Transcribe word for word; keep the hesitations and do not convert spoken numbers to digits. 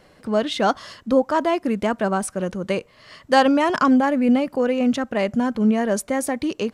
वर्ष धोकादायकरित्या प्रवास करत होते. दरम्यान आमदार विनय कोरे यांच्या प्रयत्नातून या रस्त्यासाठी एक